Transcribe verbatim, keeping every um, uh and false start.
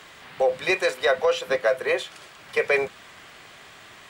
οπλίτες διακόσιοι δεκατρείς και πενήντα.